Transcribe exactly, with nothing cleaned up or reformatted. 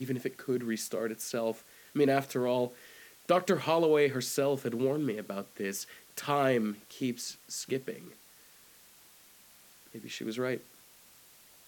even if it could restart itself. I mean, after all, Doctor Holloway herself had warned me about this. Time keeps skipping. Maybe she was right.